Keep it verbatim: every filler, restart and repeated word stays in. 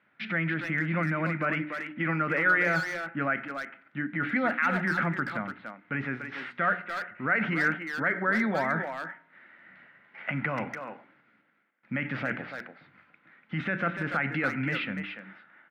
strangers here. You don't know anybody. You don't know the area. You're like, you're, you're feeling out of your comfort zone. But he says, start right here, right where you are, and go. Make disciples. He sets up this idea of missions.